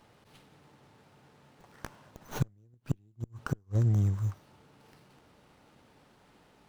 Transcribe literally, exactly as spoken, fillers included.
замена переднего крыла нивы